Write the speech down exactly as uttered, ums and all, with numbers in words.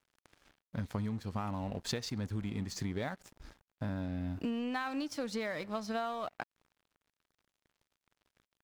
En van jongs af aan al een obsessie met hoe die industrie werkt? Uh... Nou, niet zozeer. Ik was wel